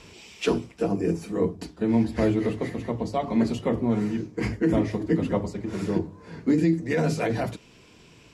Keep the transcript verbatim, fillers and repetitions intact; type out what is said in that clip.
choke down their throat. Kai mums, pavyzdžiui, kažkas kažką pasako, mes iškart norim jį peršokti, kažką pasakyti atgal. We think, yes, I have to